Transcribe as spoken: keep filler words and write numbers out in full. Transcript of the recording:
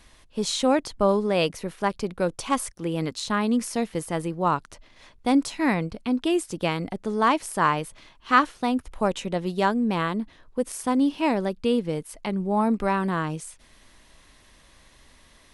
His short bow legs reflected grotesquely in its shining surface as he walked, then turned and gazed again at the life-size, half-length portrait of a young man with sunny hair like David's and warm brown eyes.